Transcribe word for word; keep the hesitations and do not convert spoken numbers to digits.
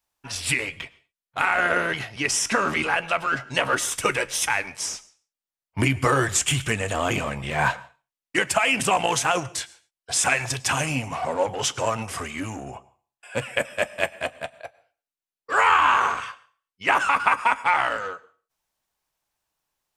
jig. Arrgh, you scurvy landlubber, never stood a chance. Me bird's keeping an eye on ya. Your time's almost out. The sands of time are almost gone for you. Rah! Yahar!